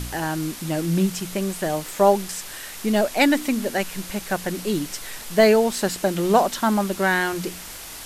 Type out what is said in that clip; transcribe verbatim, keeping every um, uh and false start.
um, you know, meaty things. They'll frogs, you know, anything that they can pick up and eat. They also spend a lot of time on the ground,